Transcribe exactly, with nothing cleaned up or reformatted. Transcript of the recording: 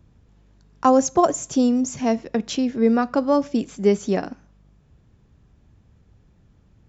our sports teams have achieved remarkable feats this year